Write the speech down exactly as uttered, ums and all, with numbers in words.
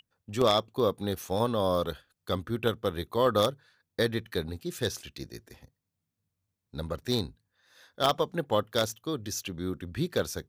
جو آپ کو اپنے فون اور کمپیوٹر پر ریکارڈ اور ایڈٹ کرنے کی فیسلٹی دیتے ہیں۔ نمبر تین، آپ اپنے پوڈ کاسٹ کو ڈسٹریبیوٹ بھی کر سکتے